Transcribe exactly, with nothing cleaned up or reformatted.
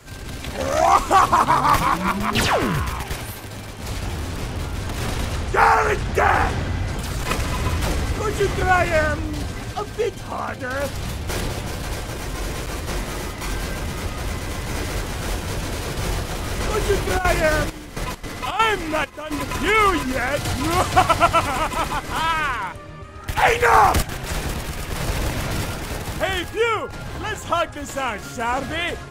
Dead! Could you try um, a bit harder? Could you try um, I'm not done with you yet! Enough! Hey, Pew! Let's hug this out, shall we?